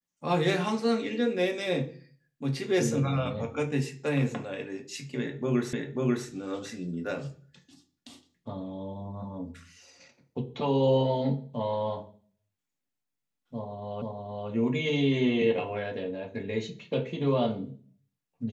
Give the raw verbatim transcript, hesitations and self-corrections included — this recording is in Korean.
아, 예, 항상 일 년 내내 뭐 일 년 집에서나 내내. 바깥의 식당에서나 이렇게 쉽게 먹을 수, 먹을 수 있는 음식입니다. 어, 보통, 어, 어, 어, 요리라고 해야 되나? 그 레시피가 필요한